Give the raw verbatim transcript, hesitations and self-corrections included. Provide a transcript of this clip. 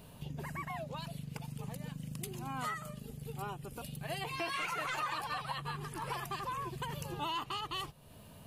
Wah, bahaya. Ah, ah tetap. Eh.